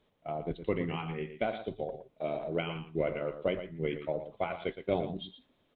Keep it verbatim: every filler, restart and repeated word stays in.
uh, that's putting on a festival uh, around what are frighteningly called classic films.